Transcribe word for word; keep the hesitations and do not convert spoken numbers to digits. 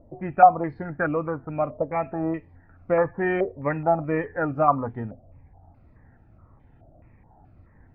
ਕੀਤਾ ਅਮਰੀਕ ਸਿੰਘ ਢਿੱਲੋਂ ਦੇ ਸਮਰਥਕਾਂ ਤੇ ਪੈਸੇ ਵੰਡਣ ਦੇ ਇਲਜ਼ਾਮ ਲੱਗੇ ਨੇ।